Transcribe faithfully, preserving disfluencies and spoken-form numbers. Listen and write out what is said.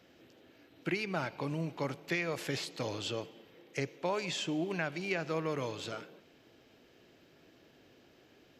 prima con un corteo festoso e poi su una via dolorosa.